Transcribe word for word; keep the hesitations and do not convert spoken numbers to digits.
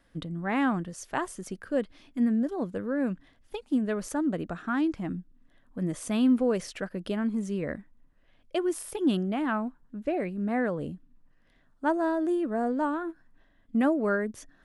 and round as fast as he could in the middle of the room, thinking there was somebody behind him, when the same voice struck again on his ear. It was singing now, very merrily. La la li ra la. No words,